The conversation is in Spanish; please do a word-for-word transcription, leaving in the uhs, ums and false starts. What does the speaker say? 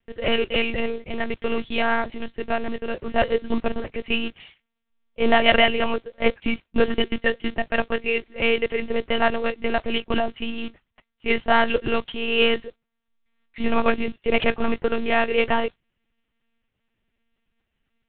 el, el, el, en la mitología, si no estoy mal, la mitología, o sea, es un personaje que sí, en la vida real, digamos, existe, no sé si existe, existe, pero pues sí, eh, independientemente de la, de la película, sí, sí está lo, lo que es, si no me acuerdo si tiene que ver con la mitología griega, de